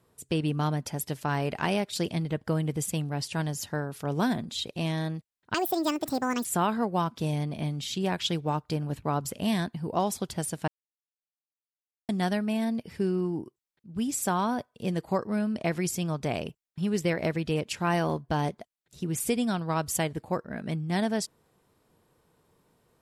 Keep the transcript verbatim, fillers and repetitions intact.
baby mama testified, I actually ended up going to the same restaurant as her for lunch. And I was sitting down at the table and I saw her walk in, and she actually walked in with Rob's aunt, who also testified. Another man who we saw in the courtroom every single day. He was there every day at trial, but he was sitting on Rob's side of the courtroom, and none of us